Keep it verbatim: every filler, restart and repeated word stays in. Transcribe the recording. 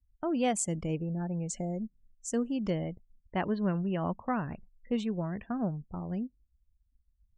"Oh, yes," said Davy, nodding his head. "So he did. That was when we all cried, 'cause you weren't home, Polly."